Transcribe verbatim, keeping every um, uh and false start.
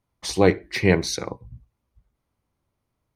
slight chancel.